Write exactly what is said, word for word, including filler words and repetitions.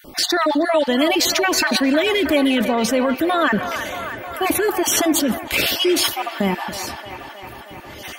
external world and any stressors related to any of those, they were gone. And I felt this sense of peacefulness.